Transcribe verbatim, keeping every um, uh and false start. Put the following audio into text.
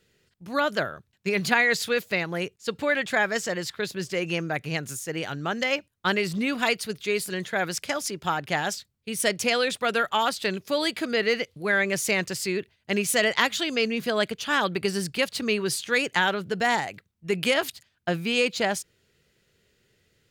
brother. The entire Swift family supported Travis at his Christmas Day game back in Kansas City on Monday. On his New Heights with Jason and Travis Kelce podcast, he said Taylor's brother Austin fully committed wearing a Santa suit, and he said it actually made me feel like a child because his gift to me was straight out of the bag. The gift, a V H S